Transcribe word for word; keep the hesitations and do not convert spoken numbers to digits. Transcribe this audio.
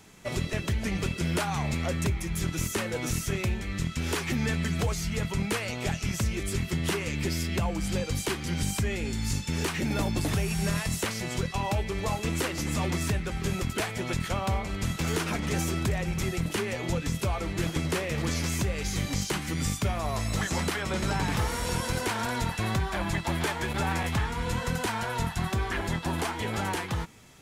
With everything but the law, addicted to the scent of the scene. And every boy she ever met got easier to forget, cause she always let him slip through the seams. And all those late night sessions with all the wrong intentions always end up in the back of the car. I guess her daddy didn't get what his daughter really meant when she said she would shoot for the stars. We were feeling like, and we were living like, and we were rocking like.